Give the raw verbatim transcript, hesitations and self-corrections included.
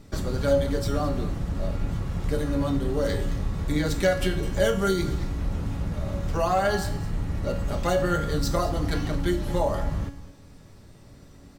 By the time he gets around to uh, getting them underway, he has captured every uh, prize that a piper in Scotland can compete for.